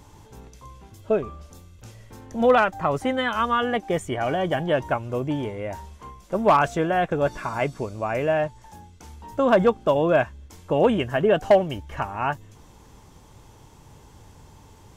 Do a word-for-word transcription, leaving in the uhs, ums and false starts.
嘿，冇啦，頭先咧啱啱拎嘅時候咧，隱約撳到啲嘢啊。咁話說咧，佢個軚盤位咧都係喐到嘅，果然係呢個 Tomica。